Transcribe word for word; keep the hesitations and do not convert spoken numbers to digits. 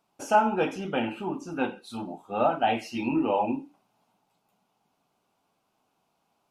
三个基本数字的组合来形容。